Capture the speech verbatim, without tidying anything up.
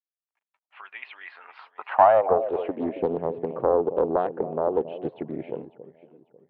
For these reasons, the triangle distribution has been called a lack of knowledge distribution.